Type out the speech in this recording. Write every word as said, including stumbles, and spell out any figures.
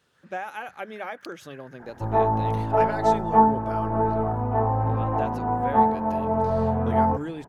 That I, I mean, I personally don't think that's a bad thing. I've actually learned what boundaries are. Well, that's a very good thing. Like, I'm really